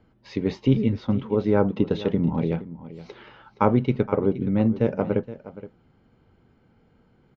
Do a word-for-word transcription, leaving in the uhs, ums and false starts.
Si vestì in sontuosi abiti da cerimonia, abiti che probabilmente avrebbe